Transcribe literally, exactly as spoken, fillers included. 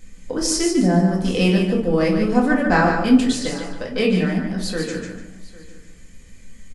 It was soon done with the aid of the boy, who hovered about, interested but ignorant of surgery.